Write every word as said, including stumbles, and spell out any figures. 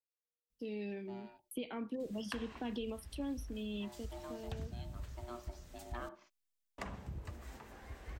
que c'est un peu, bah, je dirais pas Game of Thrones, mais peut-être... Euh...